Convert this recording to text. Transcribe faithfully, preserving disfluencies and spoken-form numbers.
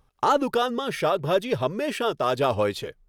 આ દુકાનમાં શાકભાજી હંમેશાં તાજા હોય છે!